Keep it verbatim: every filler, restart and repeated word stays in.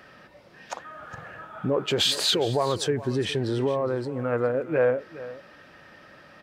not just sort of one or two positions as well. There's, you know, they're, they're